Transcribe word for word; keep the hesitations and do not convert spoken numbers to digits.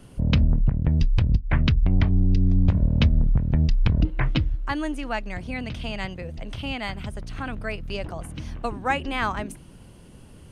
I'm Lindsay Wegner here in the K and N booth, and K and N has a ton of great vehicles, but right now I'm